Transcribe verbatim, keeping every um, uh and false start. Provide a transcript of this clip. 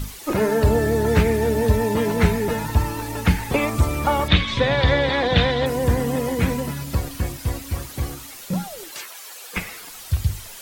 It's absurd.